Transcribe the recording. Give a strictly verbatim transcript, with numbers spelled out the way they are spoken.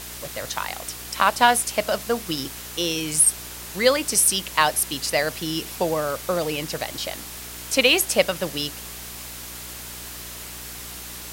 with their child. Tata's tip of the week is really to seek out speech therapy for early intervention. Today's tip of the week